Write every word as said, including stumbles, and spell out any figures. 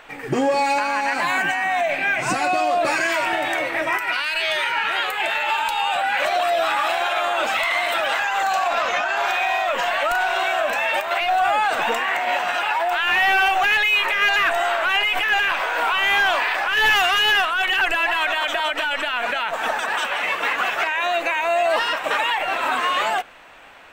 dua, satu, tarik. Ayo Bali kalah, Bali kalah. Ayo, ayo, ayo. Udah, udah, udah, udah, udah, udah, udah, udah. Kau, kau.